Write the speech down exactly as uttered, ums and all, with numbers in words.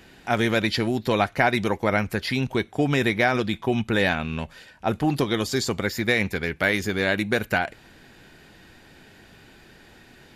aveva ricevuto la Calibro quarantacinque come regalo di compleanno, al punto che lo stesso presidente del Paese della Libertà